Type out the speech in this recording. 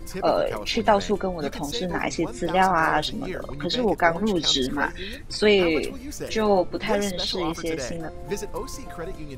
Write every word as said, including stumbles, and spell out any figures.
呃去到处跟我的同事拿一些资料啊什么的。可是我刚入职嘛，所以就不太认识一些新的